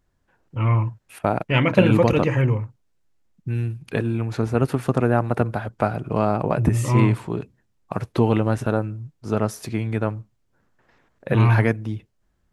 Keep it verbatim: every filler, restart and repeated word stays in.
اه. يعني عامة الفترة فالبطل. دي حلوة. مم، المسلسلات في الفترة دي عامة بحبها، اللي هو وقت مم، اه. السيف وأرطغرل مثلا، ذا لاست كينجدم، اه. الحاجات دي.